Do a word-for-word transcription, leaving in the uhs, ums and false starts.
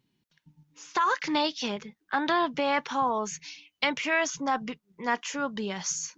Stark naked, under bare poles, imperius natrubius.